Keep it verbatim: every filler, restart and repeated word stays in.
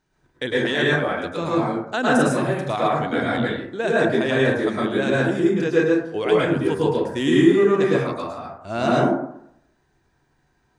الإحياء بعد التقاعد. أنا صحيح تقاعدت من عملي، لكن حياتي الحمد لله هي امتدت وعندي خطط كثير لحققها. ها؟